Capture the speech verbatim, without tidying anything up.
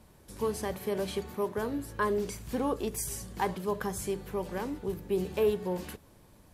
sponsored fellowship programs, and through its advocacy program, we've been able to